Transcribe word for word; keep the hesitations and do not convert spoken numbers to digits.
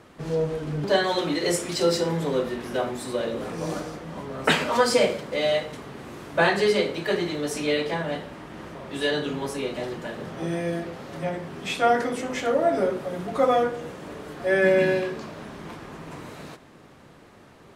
Bir tane olabilir, eski bir çalışanımız olabilir bizden mutsuz ayrılan falan. Ama şey, e, bence şey, dikkat edilmesi gereken ve üzerine durulması gereken detaylar. Ee, yani işle alakalı çok şey var da, hani bu kadar e,